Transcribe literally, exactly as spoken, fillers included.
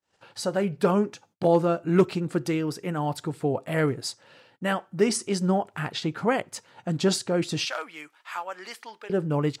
So they don't bother looking for deals in Article four areas. Now, this is not actually correct and just goes to show you how a little bit of knowledge